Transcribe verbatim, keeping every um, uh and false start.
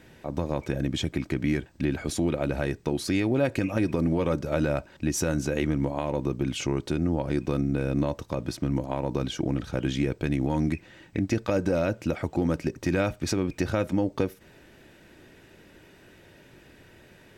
ضغط يعني بشكل كبير للحصول على هاي التوصية، ولكن أيضا ورد على لسان زعيم المعارضة بيل شورتن وأيضا ناطقة باسم المعارضة لشؤون الخارجية بيني وونغ انتقادات لحكومة الائتلاف بسبب اتخاذ موقف